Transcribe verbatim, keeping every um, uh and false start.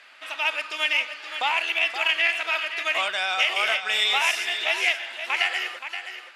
සභාපතිතුමනි පාර්ලිමේන්තුවට නේ සභාපතිතුමනි order order please